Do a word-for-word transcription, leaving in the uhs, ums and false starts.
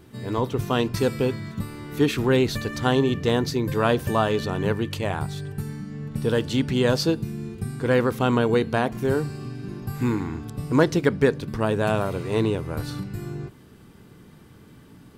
An ultrafine tippet, fish race to tiny dancing dry flies on every cast. Did I G P S it? Could I ever find my way back there? Hmm, it might take a bit to pry that out of any of us.